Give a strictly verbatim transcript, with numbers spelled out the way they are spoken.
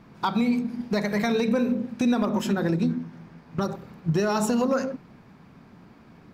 আপনি দেখেন এখানে লিখবেন তিন নম্বর কোশ্চেন আগে লিখি দেওয়া আছে হলো